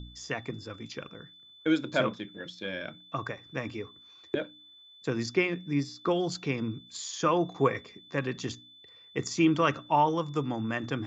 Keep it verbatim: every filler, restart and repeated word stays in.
seconds of each other. It was the penalty so, first. Yeah, yeah. Okay, thank you. Yep. So these game, these goals came so quick that it just, it seemed like all of the momentum